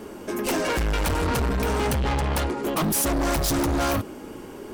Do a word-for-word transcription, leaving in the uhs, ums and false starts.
I'm so much in love.